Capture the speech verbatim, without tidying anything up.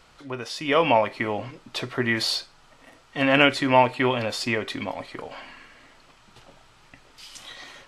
with a C O molecule to produce an N O two molecule and a C O two molecule.